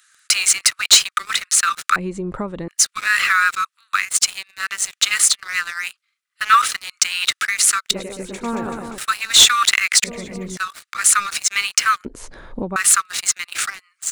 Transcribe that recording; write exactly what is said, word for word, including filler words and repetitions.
Ties into which he brought himself by his improvidence were, however, always to him matters of jest and raillery, and often indeed proved subjects of trial, for he was sure to extricate himself by some of his many talents, or by some of his many friends.